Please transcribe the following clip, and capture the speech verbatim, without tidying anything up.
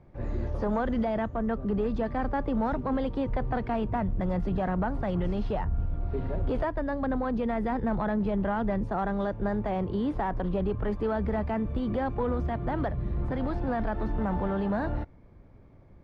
Sumur di daerah Pondok Gede, Jakarta Timur memiliki keterkaitan dengan sejarah bangsa Indonesia. Kisah tentang penemuan jenazah enam orang jenderal dan seorang letnan T N I saat terjadi peristiwa gerakan tiga puluh September seribu sembilan ratus enam puluh lima